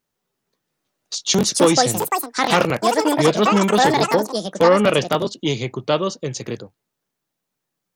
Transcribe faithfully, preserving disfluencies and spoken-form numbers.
Schulze-Poisen, Harnack y otros miembros del grupo fueron arrestados y ejecutados en secreto.